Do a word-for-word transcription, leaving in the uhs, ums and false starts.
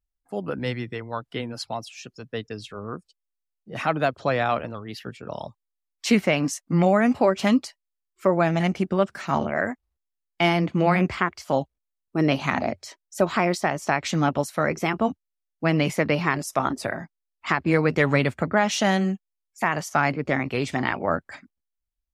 but maybe they weren't getting the sponsorship that they deserved. How did that play out in the research at all? Two things. More important for women and people of color, and more impactful when they had it. So higher satisfaction levels, for example, when they said they had a sponsor, happier with their rate of progression, satisfied with their engagement at work.